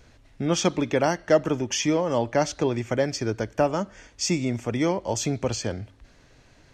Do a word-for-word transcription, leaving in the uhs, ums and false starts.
No s'aplicarà cap reducció en el cas que la diferència detectada sigui inferior al cinc per cent.